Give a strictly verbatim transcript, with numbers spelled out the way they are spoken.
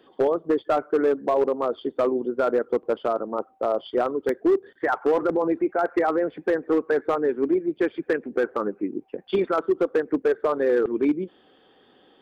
fost, deci taxele au rămas și salubrizarea tot așa a rămas ca și anul trecut. Se acordă bonificație, avem și pentru persoane juridice și pentru persoane fizice. cinci la sută pentru persoane juridice,